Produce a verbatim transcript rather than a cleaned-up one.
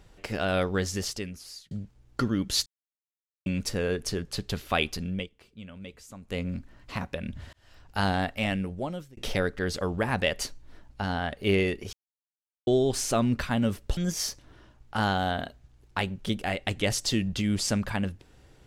uh, resistance groups to, to to to fight and make you know make something happen. Uh, and one of the characters, a rabbit, uh, it, he stole some kind of puns, uh, I, I I guess to do some kind of